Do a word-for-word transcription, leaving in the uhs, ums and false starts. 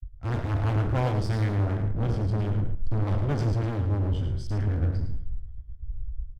I, I, I recall the saying, like, listen to, to uh, listen to your bullshit, stay connected.